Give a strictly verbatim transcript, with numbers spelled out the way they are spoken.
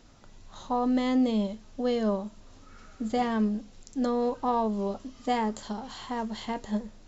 How many will them know of that have happened?